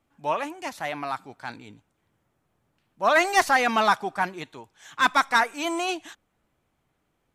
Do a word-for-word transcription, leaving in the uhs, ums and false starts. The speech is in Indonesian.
Boleh enggak saya melakukan ini? Boleh enggak saya melakukan itu? Apakah ini